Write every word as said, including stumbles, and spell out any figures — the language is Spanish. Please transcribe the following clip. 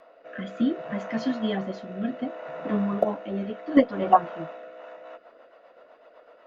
Así, a escasos días de su muerte, promulgó el Edicto de Tolerancia.